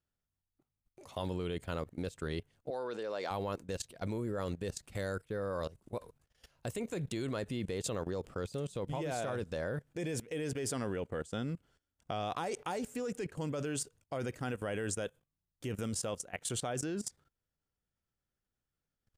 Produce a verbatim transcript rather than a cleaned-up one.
convoluted kind of mystery, or were they like, I want this a movie around this character, or like what? I think the dude might be based on a real person, so it probably yeah, started there. It is. It is based on a real person. Uh, I I feel like the Coen brothers are the kind of writers that give themselves exercises.